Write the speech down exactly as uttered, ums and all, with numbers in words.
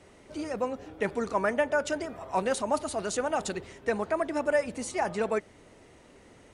एवं temple commandant अच्छा अन्य समस्त सदस्य मैंने अच्छा मोटामोटी भाव में इतिश्री आज